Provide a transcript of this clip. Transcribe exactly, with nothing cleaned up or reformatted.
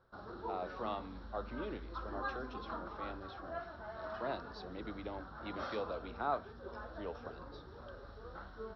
uh, from our communities, from our churches, from our families, from our friends, or maybe we don't even feel that we have real friends.